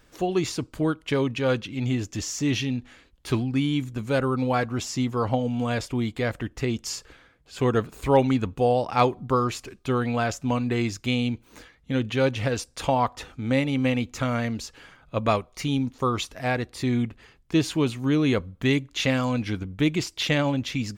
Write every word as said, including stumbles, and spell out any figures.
fully support Joe Judge in his decision to leave the veteran wide receiver home last week after Tate's sort of throw me the ball outburst during last Monday's game. You know, Judge has talked many, many times about team first attitude. This was really a big challenge, or the biggest challenge he's